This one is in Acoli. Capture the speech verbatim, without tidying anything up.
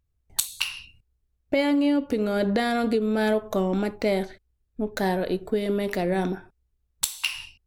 Pe angeo pingo dano gimato kongo matek mukato i kwer me karama.